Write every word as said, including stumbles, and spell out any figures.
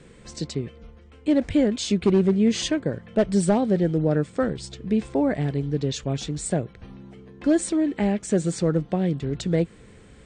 Substitute. In a pinch, you can even use sugar, but dissolve it in the water first before adding the dishwashing soap. Glycerin acts as a sort of binder to make